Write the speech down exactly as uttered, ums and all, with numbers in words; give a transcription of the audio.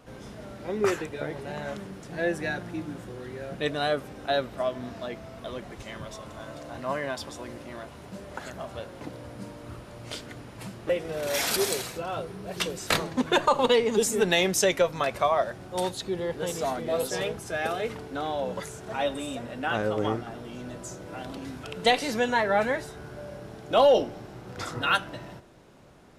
I'm good to go now. I just got pee before we go. Nathan, I have I have a problem. Like I look at the camera sometimes. I know you're not supposed to look at the camera. I can't help it. Nathan, uh, scooter, loud. Actually, song. This is the namesake of my car. Old scooter. This song. Mustang, Sally. No, it's Eileen, and not Eileen. Come on, Eileen. It's Eileen. Dexter's Midnight Runners. No, not that.